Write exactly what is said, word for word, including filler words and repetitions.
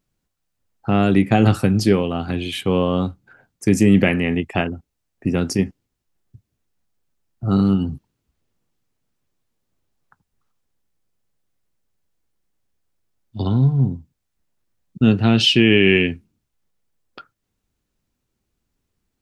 他离开了很久了，还是说最近一百年离开了？比较近。嗯，哦，那他是